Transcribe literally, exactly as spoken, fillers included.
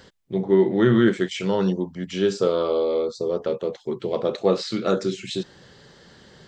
Donc euh, oui, oui, effectivement, au niveau budget, ça, ça va, t'as pas trop, t'auras pas trop à, sou- à te soucier.